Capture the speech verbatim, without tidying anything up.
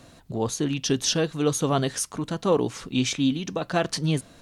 Głosy liczy trzech wylosowanych skrutatorów. Jeśli liczba kart nie